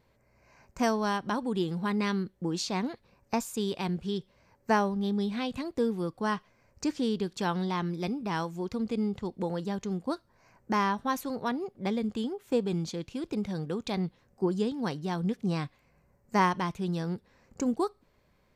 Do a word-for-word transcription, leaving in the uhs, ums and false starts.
Theo uh, báo Bưu điện Hoa Nam buổi sáng ét xê em pê, vào ngày mười hai tháng tư vừa qua, trước khi được chọn làm lãnh đạo vụ thông tin thuộc Bộ Ngoại giao Trung Quốc, bà Hoa Xuân Oánh đã lên tiếng phê bình sự thiếu tinh thần đấu tranh của giới ngoại giao nước nhà. Và bà thừa nhận Trung Quốc